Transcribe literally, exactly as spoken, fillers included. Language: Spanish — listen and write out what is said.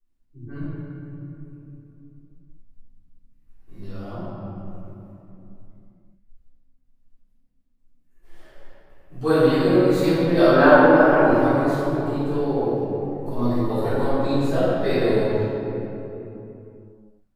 Ujú. Ya. Bueno, yo creo que siempre hablar, hablar con Juan es un poquito como que coger con pinzas, pero